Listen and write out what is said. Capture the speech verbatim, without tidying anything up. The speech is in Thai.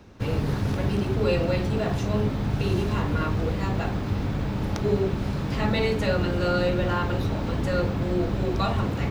มันพี่นิปูเองเว้ยที่แบบช่วงปีที่ผ่านมาปูแทบแบบปูแทบไม่ได้เจอมันเลยเวลามันขอมาเจอปูปูก็ทำแต่